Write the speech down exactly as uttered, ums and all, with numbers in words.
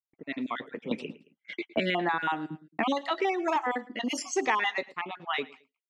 anymore, quit drinking. And, um, and I'm like, okay, whatever. And this is a guy that kind of like